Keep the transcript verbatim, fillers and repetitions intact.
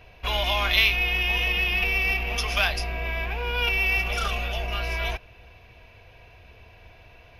R eight. True facts.